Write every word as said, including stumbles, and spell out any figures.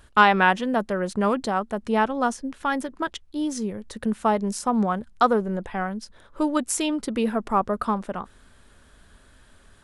I imagine that there is no doubt that the adolescent finds it much easier to confide in someone other than the parents, who would seem to be her proper confidant.